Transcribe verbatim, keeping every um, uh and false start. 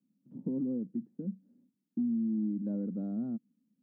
todo lo de pizza y la verdad